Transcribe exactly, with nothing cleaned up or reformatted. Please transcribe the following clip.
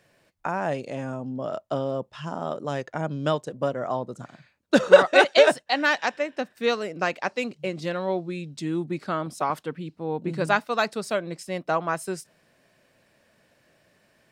I am a pow like I'm melted butter all the time. Girl, it, it's and I, I think the feeling like I think in general we do become softer people because mm-hmm. I feel like to a certain extent though my sister